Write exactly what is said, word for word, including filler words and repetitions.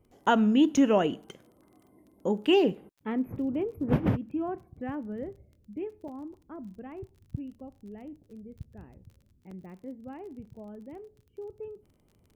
a meteoroid. Okay. And students, when meteors travel, they form a bright streak of light in the sky, and that is why we call them shooting